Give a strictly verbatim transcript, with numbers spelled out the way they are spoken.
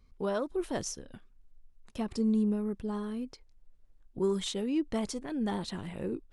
"Well, Professor," Captain Nemo replied, "we'll show you better than that, I hope."